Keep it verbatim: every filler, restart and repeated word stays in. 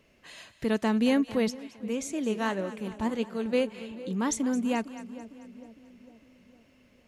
pero también pues de ese legado que el padre Kolbe, y más en un día